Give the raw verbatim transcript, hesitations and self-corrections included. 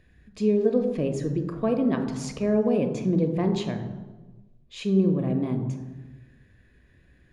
Dear little face would be quite enough to scare away a timid adventure. She knew what I meant.